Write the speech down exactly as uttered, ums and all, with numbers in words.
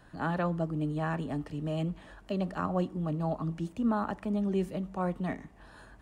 Ang araw bago nangyari ang krimen ay nag-away umano ang biktima at kanyang live-in partner.